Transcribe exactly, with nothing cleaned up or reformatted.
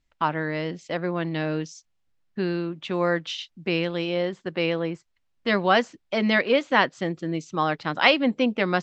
Potter is. Everyone knows who George Bailey is, the Baileys. There was and there is that sense in these smaller towns. I even think there must